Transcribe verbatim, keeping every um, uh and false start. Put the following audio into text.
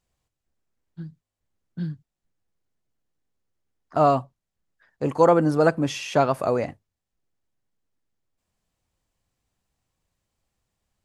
اه، الكوره بالنسبه لك مش شغف قوي يعني.